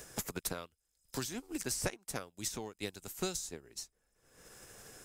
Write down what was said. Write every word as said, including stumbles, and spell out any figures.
for the town, presumably the same town we saw at the end of the first series.